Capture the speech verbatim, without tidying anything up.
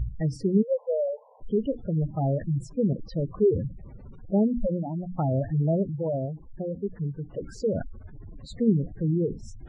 As soon as it boils, take it from the fire and skim it till clear. Then put it on the fire and let it boil till it becomes a thick syrup. Strain it for use.